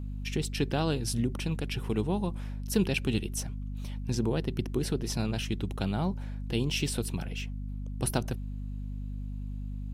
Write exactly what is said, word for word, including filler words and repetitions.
Щось читали з Любченка чи Хвильового, цим теж поділіться. Не забувайте підписуватися на наш ютуб канал та інші соцмережі. Поставте